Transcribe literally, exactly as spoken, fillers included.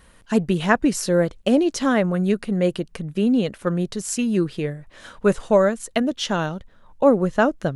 "I'd be happy, sir, at any time when you can make it convenient for me to see you here, with Horace and the child, or without them."